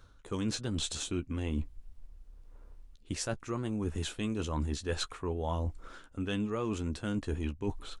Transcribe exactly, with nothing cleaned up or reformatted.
Coincidence to suit me. He sat drumming with his fingers on his desk for a while, and then rose and turned to his books.